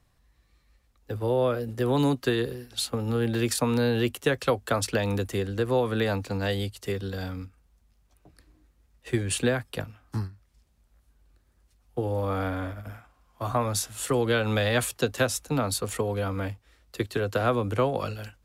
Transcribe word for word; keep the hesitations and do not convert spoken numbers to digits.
Det var, det var nog inte som liksom den riktiga klockan slängde till. Det var väl egentligen när jag gick till eh, husläkaren. Mm. Och, och han frågade mig efter testerna, så frågade han mig, tyckte du att det här var bra eller?